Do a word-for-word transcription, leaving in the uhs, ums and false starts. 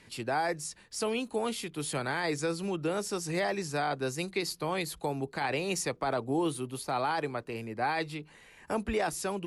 Entidades são inconstitucionais as mudanças realizadas em questões como carência para gozo do salário e maternidade, ampliação do